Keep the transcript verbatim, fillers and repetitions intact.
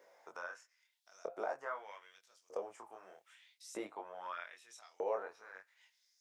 ¿sabes? A la playa o a mí me transporta mucho como, sí, como a ese sabor, ese,